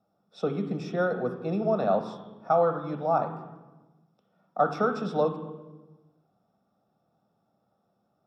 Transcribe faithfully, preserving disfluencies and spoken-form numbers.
so you can share it with anyone else however you'd like. Our church is located